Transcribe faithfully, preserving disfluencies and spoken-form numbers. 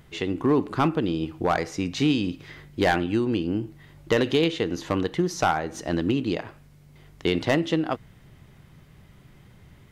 Asian Group Company, Y C G, Yang Yuming, delegations from the two sides and the media. The intention of